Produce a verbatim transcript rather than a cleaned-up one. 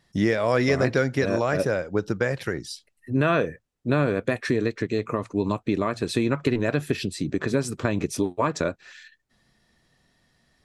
Yeah. Oh, yeah. Right? They don't get uh, lighter uh, with the batteries. No, no. A battery electric aircraft will not be lighter. So you're not getting that efficiency, because as the plane gets lighter,